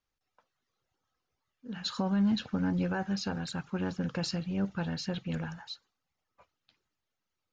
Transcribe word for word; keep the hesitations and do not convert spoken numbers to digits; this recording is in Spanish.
Las jóvenes fueron llevadas a las afueras del caserío para ser violadas.